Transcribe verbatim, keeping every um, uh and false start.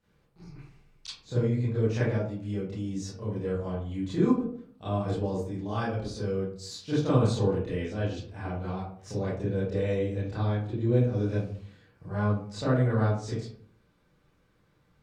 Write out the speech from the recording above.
So you can go check out the V O Ds over there on YouTube, uh, as well as the live episodes, just on assorted days. I just have not selected a day and time to do it, other than around starting around six